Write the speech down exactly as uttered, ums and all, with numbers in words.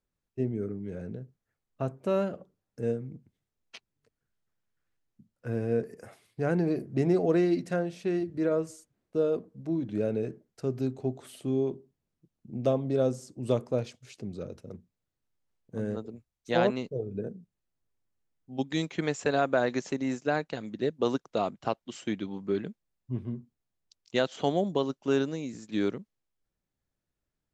Demiyorum yani. Hatta e, e, yani beni oraya iten şey biraz da buydu. Yani tadı, kokusundan biraz uzaklaşmıştım zaten. E, Anladım. Şu an Yani öyle. bugünkü mesela belgeseli izlerken bile balık da abi tatlı suydu bu bölüm. Hı hı. Ya somon balıklarını izliyorum.